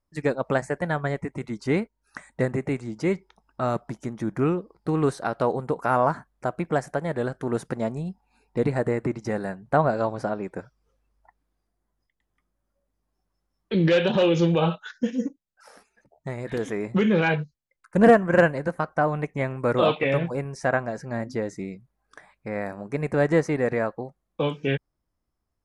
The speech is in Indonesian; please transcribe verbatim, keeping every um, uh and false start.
juga ngeplesetin namanya Titi D J, dan Titi D J uh, bikin judul Tulus atau Untuk Kalah, tapi plesetannya adalah Tulus, penyanyi dari Hati-Hati di Jalan. Tahu nggak kamu soal itu? Enggak tahu, sumpah. Nah itu sih. Beneran? Beneran, beneran. Itu fakta unik yang baru okay. aku temuin secara nggak sengaja sih. Ya, mungkin itu aja sih dari aku. Oke. Okay.